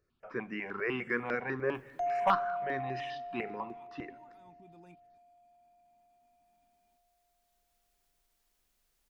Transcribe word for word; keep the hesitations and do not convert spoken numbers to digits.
die Regenerinnen Fachmännisch demontiert.